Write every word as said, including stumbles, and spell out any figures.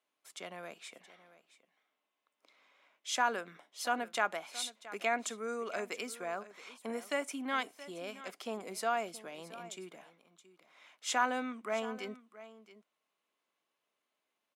generation. Shallum, son of Jabesh, began to rule over Israel in the thirty-ninth year of King Uzziah's reign in Judah. Shallum reigned in